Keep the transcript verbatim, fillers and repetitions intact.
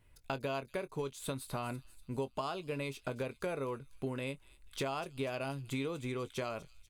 ਅਗਰਕਰ ਖੋਜ ਸੰਸਥਾਨ, ਗੋਪਾਲ ਗਣੇਸ਼ ਅਗਰਕਰ ਰੋਡ, ਪੁਣੇ ਚਾਰ ਗਿਆਰਾਂ ਜ਼ੀਰੋ ਜ਼ੀਰੋ ਚਾਰ।